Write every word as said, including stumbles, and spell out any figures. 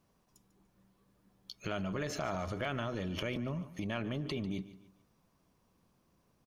La nobleza afgana del reino finalmente invitó a Abd al-Rahman a unirse a ellos.